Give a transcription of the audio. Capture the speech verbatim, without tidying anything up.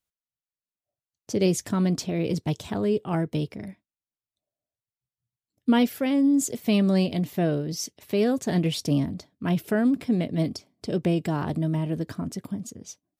Today's commentary is by Kelly R. Baker. My friends, family, and foes fail to understand my firm commitment to obey God no matter the consequences.